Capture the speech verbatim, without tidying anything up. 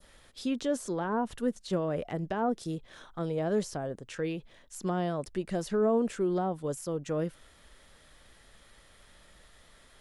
He just laughed with joy, and Balki, on the other side of the tree, smiled because her own true love was so joyful.